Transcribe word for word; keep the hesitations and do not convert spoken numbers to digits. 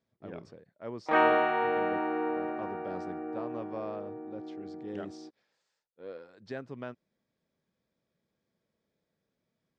I Yeah. would say. I was uh, thinking about uh, other bands like Danava, Lecherous Yeah. Gaze, uh, Gentleman.